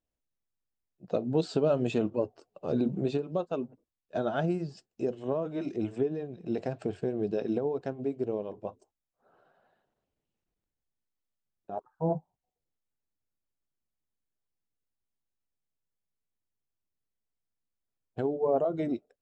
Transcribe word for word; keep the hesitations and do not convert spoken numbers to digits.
طب بص بقى، مش البطل مش البطل. انا عايز الراجل الفيلن اللي كان في الفيلم ده، اللي هو كان بيجري ورا البطل. تعرفه؟ هو راجل